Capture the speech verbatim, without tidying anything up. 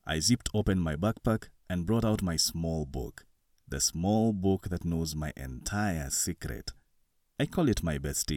I zipped open my backpack and brought out my small book. The small book that knows my entire secret. I call it my bestie.